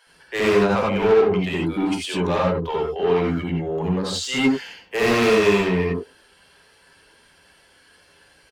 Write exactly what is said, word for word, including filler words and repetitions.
えー、中身を見ていく必要があるというふうにも思いますし、えー